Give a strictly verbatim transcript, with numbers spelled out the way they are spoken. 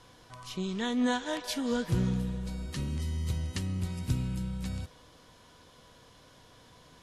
지난 날 추억은